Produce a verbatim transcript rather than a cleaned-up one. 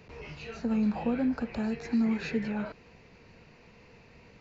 своим ходом катаются на лошадях